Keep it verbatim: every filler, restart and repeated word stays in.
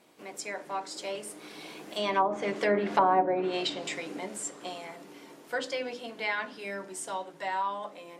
It's here at Fox Chase, and also thirty-five radiation treatments. And first day we came down here, we saw the bell, and